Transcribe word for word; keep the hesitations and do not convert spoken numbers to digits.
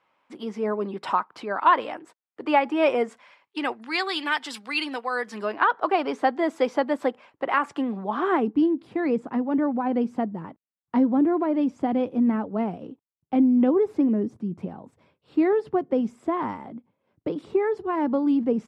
It's easier when you talk to your audience. But the idea is, you know, really not just reading the words and going, oh, okay, they said this, they said this, like, but asking why, being curious. I wonder why they said that. I wonder why they said it in that way. And noticing those details. Here's what they said, but here's why I believe they